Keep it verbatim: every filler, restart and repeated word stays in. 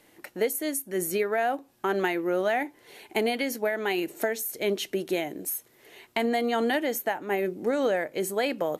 This is the zero on my ruler, and it is where my first inch begins. And then you'll notice that my ruler is labeled.